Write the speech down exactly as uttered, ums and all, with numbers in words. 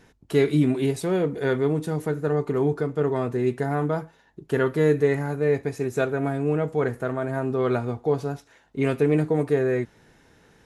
Que, y, y eso eh, veo muchas ofertas de trabajo que lo buscan, pero cuando te dedicas a ambas, creo que dejas de especializarte más en una por estar manejando las dos cosas y no terminas como que de